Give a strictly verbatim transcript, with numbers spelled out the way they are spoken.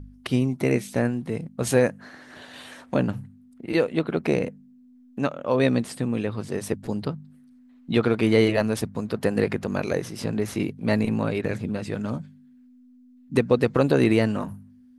Qué interesante. O sea, bueno, yo, yo creo que, no, obviamente estoy muy lejos de ese punto. Yo creo que ya llegando a ese punto tendré que tomar la decisión de si me animo a ir al gimnasio o no. De, po- de pronto diría no.